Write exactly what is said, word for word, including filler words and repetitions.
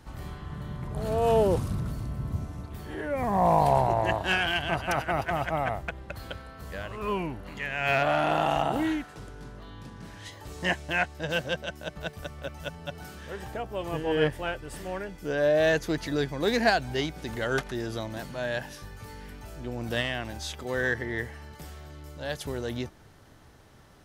Oh. Yeah. Got it. Oh. Yeah. Sweet. There's a couple of them up yeah. on that flat this morning. That's what you're looking for. Look at how deep the girth is on that bass. Going down and square here. That's where they get